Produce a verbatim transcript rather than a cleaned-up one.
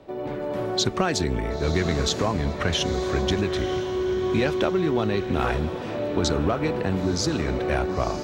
Surprisingly, though giving a strong impression of fragility, the F W one eighty-nine was a rugged and resilient aircraft.